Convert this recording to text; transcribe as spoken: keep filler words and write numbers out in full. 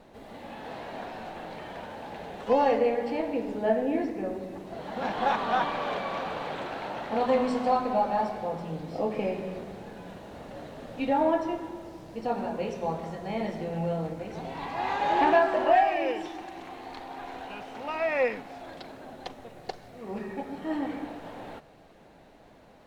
Boy, they were champions eleven years ago. I don't think we should talk about basketball teams. Okay. You don't want to? We talk about baseball because Atlanta's doing well in baseball. How about the Braves? The Slaves!